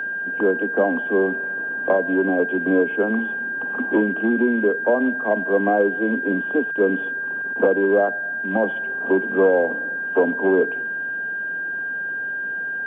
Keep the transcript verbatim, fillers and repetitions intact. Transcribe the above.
Security Council of the United Nations, including the uncompromising insistence that Iraq must withdraw from Kuwait.